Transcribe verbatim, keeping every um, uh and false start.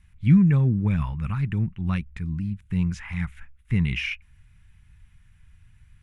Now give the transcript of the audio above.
You know well that I don't like to leave things half-finished.